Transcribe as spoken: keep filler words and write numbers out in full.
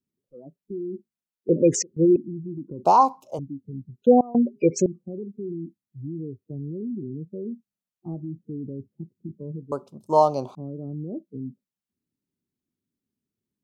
correctly. It makes it really easy to go back and do things again. It's incredibly user-friendly, user Obviously, those tech people have worked long and hard on this, and